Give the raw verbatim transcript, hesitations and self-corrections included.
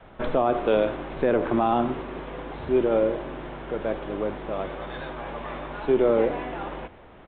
Website, the set of commands, sudo, go back to the website, sudo